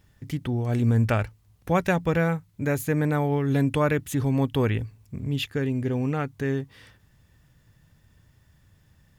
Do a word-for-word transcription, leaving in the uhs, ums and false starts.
apetitul alimentar. Poate apărea de asemenea o lentoare psihomotorie, mișcări îngreunate,